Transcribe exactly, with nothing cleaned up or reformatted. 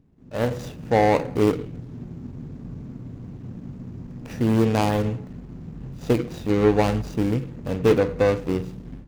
S four eight three nine six zero one C, and date of birth is